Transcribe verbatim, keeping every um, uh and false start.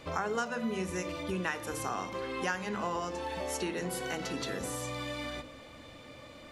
Our love of music unites us all, young and old, students and teachers.